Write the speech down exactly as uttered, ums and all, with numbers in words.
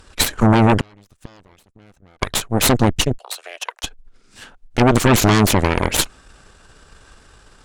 who we regard as the fathers of mathematics, were simply pupils of Egypt. They were the first land surveyors.